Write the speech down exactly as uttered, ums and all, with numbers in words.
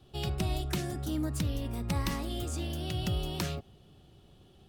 気持ちが大事